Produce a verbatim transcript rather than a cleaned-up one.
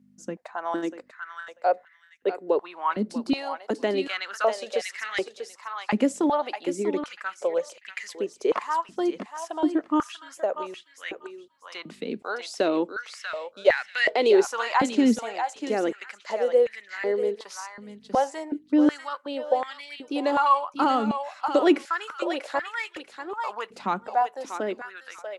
like kind of like kind of like up like what we wanted to do, but then again, it was also just kind of like just kind of like I guess a little bit easier to kick off the list because we did have like some other options that we like we did favor. So yeah, but anyway, so like as he was saying, yeah, like the competitive environment just wasn't really what we wanted, you know. Um, but like funny thing, we kind of like we kind of like would talk about this like we would like